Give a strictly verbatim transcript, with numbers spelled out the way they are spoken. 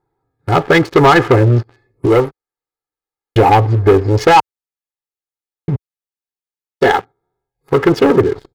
Not thanks to my friends who have jobs, business, app for conservatives.